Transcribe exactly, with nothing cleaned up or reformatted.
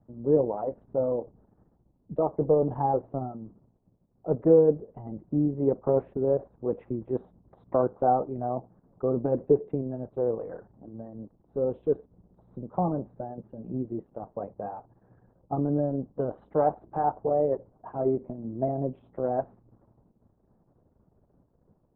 in real life. So Doctor Bowden has um, a good and easy approach to this, which he just starts out, you know, go to bed fifteen minutes earlier. And then, so it's just some common sense and easy stuff like that. Um, and then the stress pathway, it's how you can manage stress.